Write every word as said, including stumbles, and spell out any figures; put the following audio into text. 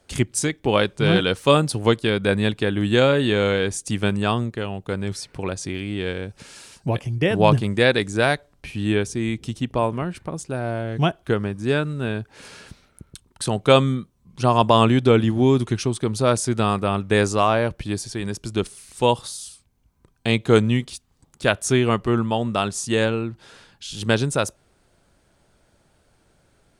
cryptique pour être euh, ouais. le fun. Tu vois qu'il y a Daniel Kaluuya, il y a Stephen Young, qu'on connaît aussi pour la série euh, Walking Dead. Walking Dead, exact. Puis euh, c'est Keke Palmer, je pense, la ouais. comédienne, euh, qui sont comme genre en banlieue d'Hollywood ou quelque chose comme ça, assez dans, dans le désert. Puis c'est ça, une espèce de force inconnue qui, qui attire un peu le monde dans le ciel. J'imagine que ça se